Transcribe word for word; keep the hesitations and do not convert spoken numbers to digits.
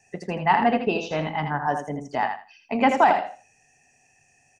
between that medication and her husband's death. And guess what?